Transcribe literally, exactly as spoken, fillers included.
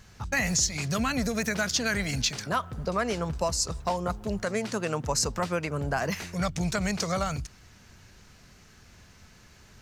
Pensi, domani dovete darci la rivincita. No, domani non posso. Ho un appuntamento che non posso proprio rimandare. Un appuntamento galante.